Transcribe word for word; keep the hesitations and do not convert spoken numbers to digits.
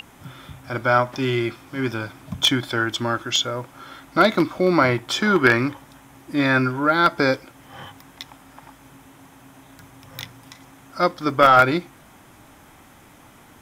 at about the maybe the two-thirds mark or so. Now I can pull my tubing and wrap it up the body